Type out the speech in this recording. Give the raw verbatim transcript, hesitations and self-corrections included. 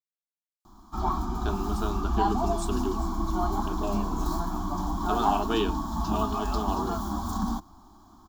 كان مثلا داخل له في نص مليون، ده تمن عربية، تمن أكتر من عربية.